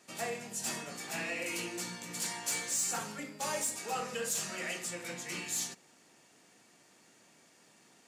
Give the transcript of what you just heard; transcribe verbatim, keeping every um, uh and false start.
pain, ton of pain. Sacrifice, blunders, creativities.